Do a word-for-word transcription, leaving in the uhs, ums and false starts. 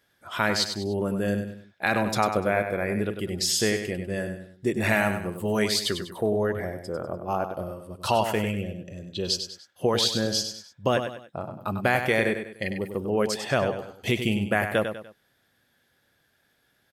high school, and then add on top of that that I ended up getting sick and then didn't have the voice to record, had a lot of coughing and, and just hoarseness. But uh, I'm back at it, and with the Lord's help, picking back up